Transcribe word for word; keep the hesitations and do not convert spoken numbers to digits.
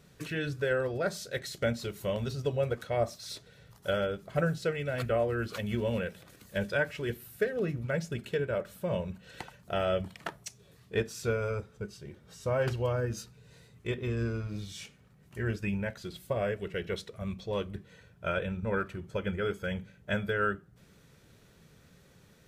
which is their less expensive phone. This is the one that costs uh, one hundred seventy-nine dollars and you own it. And it's actually a fairly nicely kitted out phone. Uh, it's, uh, let's see, size-wise, it is, here is the Nexus five, which I just unplugged uh, in order to plug in the other thing. And they're